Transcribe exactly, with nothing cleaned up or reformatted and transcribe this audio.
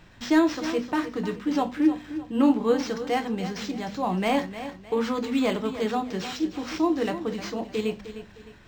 sur ces parcs de plus en plus nombreux sur Terre, mais aussi bientôt en mer. Aujourd'hui, elles représentent six pour cent de la production électrique.